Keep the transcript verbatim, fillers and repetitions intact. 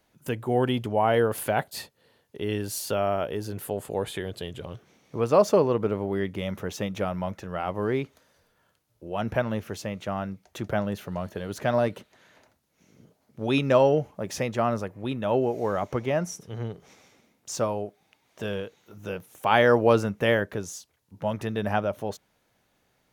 the Gordy Dwyer effect is uh, is in full force here in Saint John. It was also a little bit of a weird game for Saint John Moncton rivalry. One penalty for Saint John, two penalties for Moncton. It was kind of like we know, like Saint John is like we know what we're up against. Mm-hmm. So the the fire wasn't there because Moncton didn't have that full.